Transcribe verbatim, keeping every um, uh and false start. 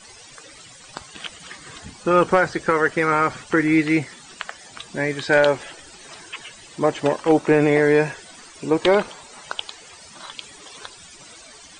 So the plastic cover came off pretty easy. Now you just have much more open area to look at.